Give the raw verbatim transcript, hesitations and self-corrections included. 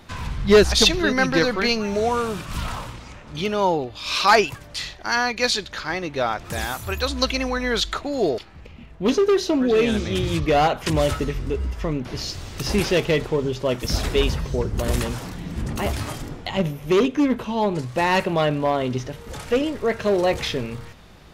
Yes, I seem to remember different. there being more, you know, height. I guess it kind of got that, but it doesn't look anywhere near as cool. Wasn't there some Where's way the you got from like the, the from the, the C SEC headquarters to like the spaceport landing? I I vaguely recall in the back of my mind just a faint recollection